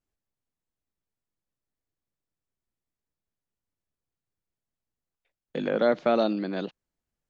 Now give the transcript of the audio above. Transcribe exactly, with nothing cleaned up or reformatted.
القراية فعلا من